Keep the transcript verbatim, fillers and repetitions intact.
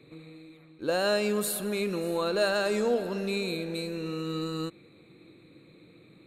لا يسمن ولا يغني من